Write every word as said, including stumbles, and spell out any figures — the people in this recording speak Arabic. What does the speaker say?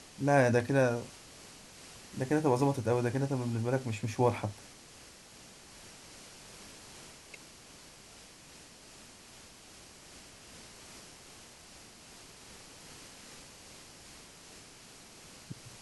لا ده كده، ده كده تبقى ظبطت قوي، ده كده تبقى بالنسبه لك مش مشوار حتى.